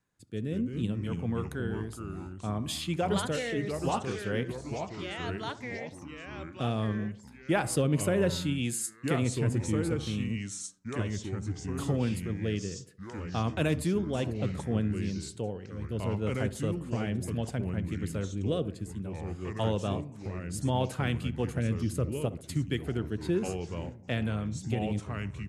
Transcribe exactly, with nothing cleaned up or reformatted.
Spinning, you know, miracle workers. Um, she got her start. Blockers, right? Blockers, yeah, blockers. Yeah, blockers. Um, yeah. So I'm excited um, that she's getting yeah, a chance so to do something like Coen's related. Um, and I do like a Coensian story. Like those are the types of crimes, small time crime papers that I really love, which is you know all about small time people trying to do some stuff too big for their riches and um, getting